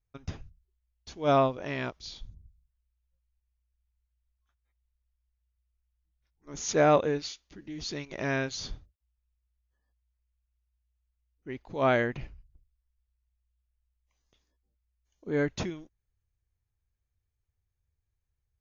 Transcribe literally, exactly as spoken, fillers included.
twelve amps. The cell is producing as required. We are to